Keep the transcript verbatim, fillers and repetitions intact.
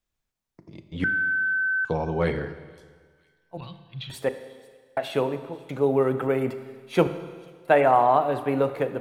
You go all the way here. Oh well, interesting. Surely Portugal were agreed. Should they are, as we look at the